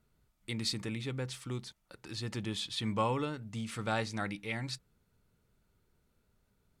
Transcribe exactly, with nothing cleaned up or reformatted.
In de Sint-Elisabethsvloed zitten dus symbolen die verwijzen naar die ernst.